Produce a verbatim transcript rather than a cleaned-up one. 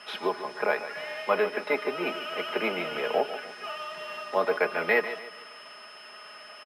Swoop gaan kry. Maar dit beteken nie ek tree nie meer op, want ek het nou net